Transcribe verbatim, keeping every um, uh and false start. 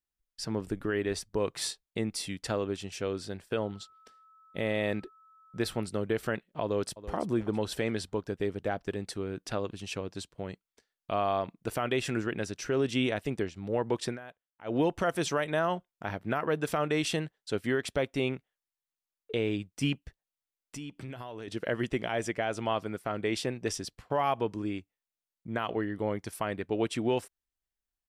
some of the greatest books into television shows and films. And this one's no different, although it's although probably it's the most famous book that they've adapted into a television show at this point. Um, The Foundation was written as a trilogy. I think there's more books in that. I will preface right now, I have not read The Foundation. So if you're expecting a deep, deep knowledge of everything Isaac Asimov in The Foundation, this is probably not where you're going to find it. But what you will